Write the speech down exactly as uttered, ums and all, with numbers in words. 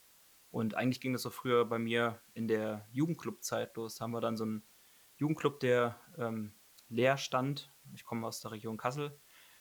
Und eigentlich ging das so früher bei mir in der Jugendclub-Zeit los. Da haben wir dann so 'n Jugendclub, der, ähm, leer stand. Ich komme aus der Region Kassel